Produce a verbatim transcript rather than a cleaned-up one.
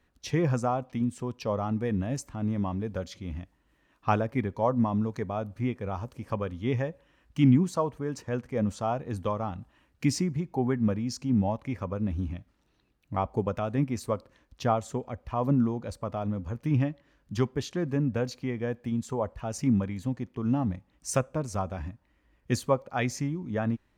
छह हजार तीन सौ चौरानवे नए स्थानीय मामले दर्ज किए हैं। हालांकि रिकॉर्ड मामलों के बाद भी एक राहत की खबर यह है कि न्यू साउथ वेल्स हेल्थ के अनुसार इस दौरान किसी भी कोविड मरीज की मौत की खबर नहीं है। आपको बता दें कि इस वक्त चार सौ अट्ठावन लोग अस्पताल में भर्ती हैं, जो पिछले दिन दर्ज किए गए तीन सौ अट्ठासी मरीजों की तुलना में सत्तर ज्यादा हैं। इस वक्त आईसीयू यानी